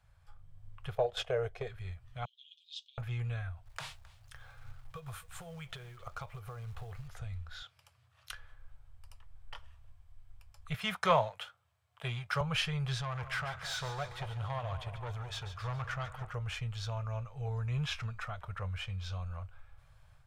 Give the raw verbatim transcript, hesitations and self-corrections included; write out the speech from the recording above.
default stereo kit view. Now, view now. But before we do, a couple of very important things. If you've got the Drum Machine Designer track selected and highlighted, whether it's a drummer track with Drum Machine Designer on or an instrument track with Drum Machine Designer on,